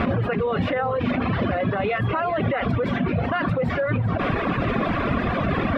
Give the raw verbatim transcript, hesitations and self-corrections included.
It's like a little challenge, and uh, yeah, it's kind of like that Twister. It's not Twister.